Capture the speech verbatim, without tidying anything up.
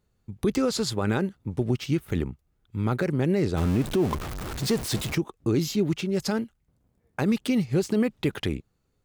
بہٕ تہ ٲسٕس ونان بہٕ وٕچھِ یہ فلم مگر مےٚ نے زاننُے توٚگ ز ژٕ تہ چھکھ أزۍ یہ وٕچھنۍ یژھان۔ امہ کنۍ ہیٔژ نہٕ مےٚ ٹکٹٕے۔